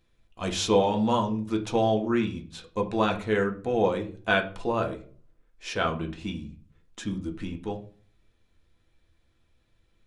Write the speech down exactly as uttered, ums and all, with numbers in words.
I saw among the tall reeds a black-haired boy at play, shouted he to the people.